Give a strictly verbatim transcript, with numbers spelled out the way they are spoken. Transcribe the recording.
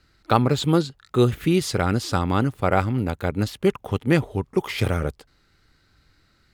کمرس منٛز کٲفی سرٛانہٕ سامان فراہم نہٕ کرنس پیٹھ کھوٚت مےٚ ہوٹلُک شرارت۔